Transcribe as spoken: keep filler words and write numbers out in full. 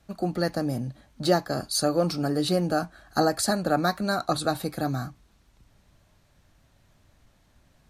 completament, ja que, segons una llegenda, Alexandre Magne els va fer cremar.